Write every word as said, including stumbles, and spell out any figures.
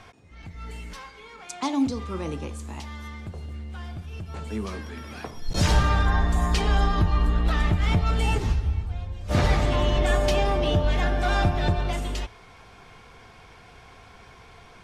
How long till Pirelli gets back? He won't be back.